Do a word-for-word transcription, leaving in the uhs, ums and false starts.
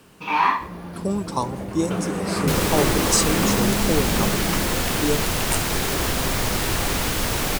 通常边界是靠着铅球或掌边。